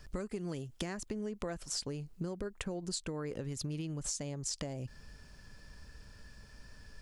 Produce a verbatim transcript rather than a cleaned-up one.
Brokenly, gaspingly, breathlessly, Milberg told the story of his meeting with Sam Stay.